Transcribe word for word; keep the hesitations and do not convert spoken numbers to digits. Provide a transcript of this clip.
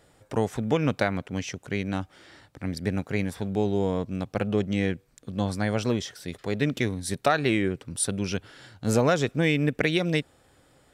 Про футбольну тему, тому що Україна, прям збірна України з футболу напередодні одного з найважливіших своїх поєдинків з Італією, там все дуже залежить. Ну і неприємний